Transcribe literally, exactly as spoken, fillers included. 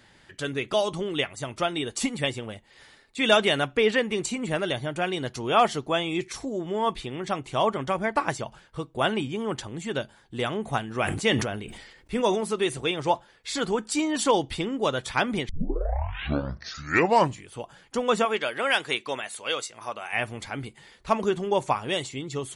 针对高通两项专利的侵权行为。据了解呢，被认定侵权的两项专利呢，主要是关于触摸屏上调整照片大小和管理应用程序的两款软件专利。苹果公司对此回应说，试图禁售苹果的产品绝望举措，中国消费者仍然可以购买所有型号的 iPhone 产品，他们会通过法院寻求